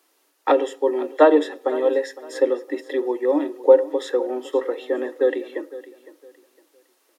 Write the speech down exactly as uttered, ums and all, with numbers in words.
A los voluntarios españoles se los distribuyó en cuerpos según sus regiones de origen.